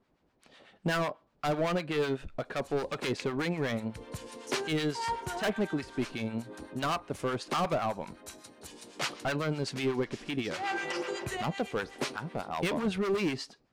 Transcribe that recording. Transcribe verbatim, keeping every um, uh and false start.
Now, I want to give a couple... Okay, so Ring Ring is, technically speaking, not the first ABBA album. I learned this via Wikipedia. Not the first ABBA album? It was released